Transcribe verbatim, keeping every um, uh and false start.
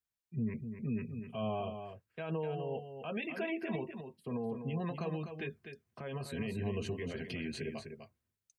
うんうんうんうん。ああ、あの、アメリカにいても、その、日本の株って買えますよね、日本の証券会社経由すれば。